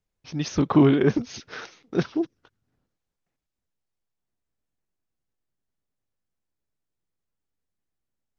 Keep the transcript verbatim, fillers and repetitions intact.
nicht so cool ist.